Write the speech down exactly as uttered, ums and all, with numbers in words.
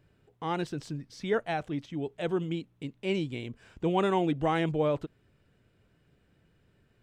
honest and sincere athletes you will ever meet in any game. The one and only Brian Boyle.